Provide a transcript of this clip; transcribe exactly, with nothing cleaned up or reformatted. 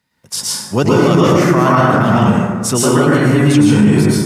Whether you love crime or comedy, celebrity news or news,